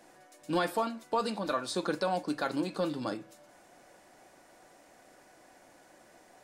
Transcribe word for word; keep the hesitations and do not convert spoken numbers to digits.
No iPhone, pode encontrar o seu cartão ao clicar no ícone do meio.